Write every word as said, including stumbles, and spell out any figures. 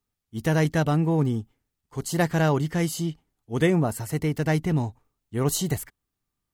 いただいた番号にこちらから折り返しお電話させていただいてもよろしいですか？